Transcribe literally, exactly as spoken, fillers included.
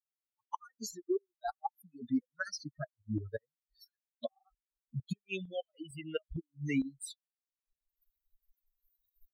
I disagree with that. I think it would be a massive pay-per-view event. But doing what is in the needs